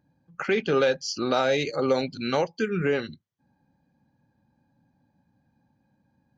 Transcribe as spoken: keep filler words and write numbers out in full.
Craterlets lie along the northern rim.